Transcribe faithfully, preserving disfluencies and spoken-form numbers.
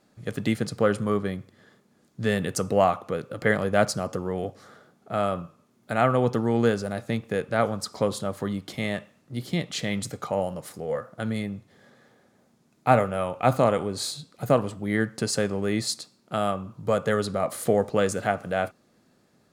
If the defensive player's moving, then it's a block, but apparently that's not the rule. Um, and I don't know what the rule is, and I think that that one's close enough where you can't you can't change the call on the floor. I mean, I don't know. I thought it was I thought it was weird, to say the least, um, but there was about four plays that happened after.